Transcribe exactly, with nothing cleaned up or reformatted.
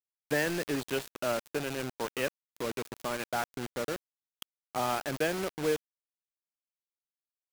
then is just a synonym for if, so I just assign it back to each other. Uh, and then with